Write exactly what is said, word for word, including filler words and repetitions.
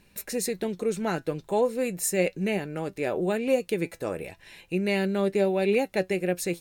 Αύξηση των κρουσμάτων COVID σε Νέα Νότια Ουαλία και Βικτόρια. Η Νέα Νότια Ουαλία κατέγραψε